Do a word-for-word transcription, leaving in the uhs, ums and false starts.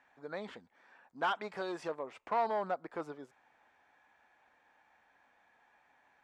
the nation. Not because of his promo, not because of his